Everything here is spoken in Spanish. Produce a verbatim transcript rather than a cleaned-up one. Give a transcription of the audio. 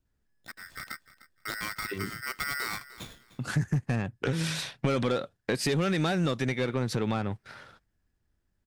Sí. Bueno, pero eh, si es un animal, no tiene que ver con el ser humano.